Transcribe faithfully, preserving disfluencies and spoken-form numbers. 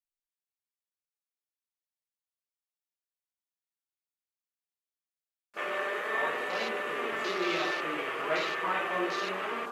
See the, uh, the right pipe on the ceiling?